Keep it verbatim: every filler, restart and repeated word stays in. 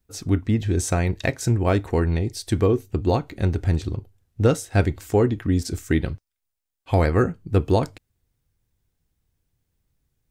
would be to assign x and y coordinates to both the block and the pendulum, thus having four degrees of freedom. However, the block